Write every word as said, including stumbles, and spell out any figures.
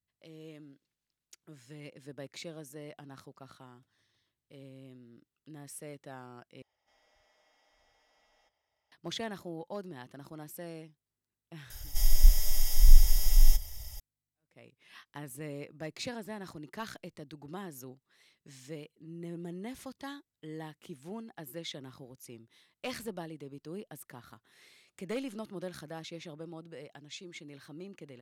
ו- ובהקשר הזה אנחנו ככה נעשה את ה... משה, אנחנו עוד מעט, אנחנו נעשה... אוקיי, אז uh, בהקשר הזה אנחנו ניקח את הדוגמה הזו ונמנף אותה לכיוון הזה שאנחנו רוצים. איך זה בא לידי ביטוי? אז ככה. כדי לבנות מודל חדש, יש הרבה מאוד אנשים שנלחמים כדי